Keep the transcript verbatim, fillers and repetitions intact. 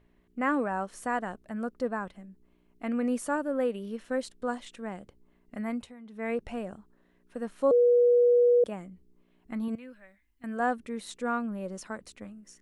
Now Ralph sat up and looked about him, and when he saw the lady he first blushed red, and then turned very pale, for the full again, and he knew her, and love drew strongly at his heartstrings.